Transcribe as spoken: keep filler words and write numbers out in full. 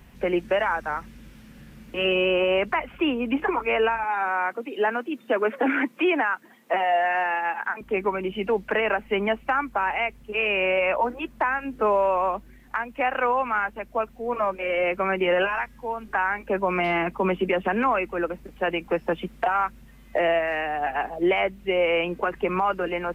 liberata. E, beh sì, diciamo che la, così, la notizia questa mattina, eh, anche come dici tu, pre-rassegna stampa, è che ogni tanto anche a Roma c'è qualcuno che, come dire, la racconta anche come, come ci piace a noi, quello che succede in questa città, eh, legge in qualche modo le notizie